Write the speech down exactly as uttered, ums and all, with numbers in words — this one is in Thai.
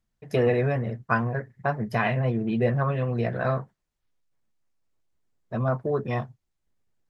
เจอเลยเพื่อนเนี่ยฟังก็น่าสนใจอะไรอยู่ดีเดินเข้ามาในโรงเรียนแล้วแล้วมาพูดเงี้ย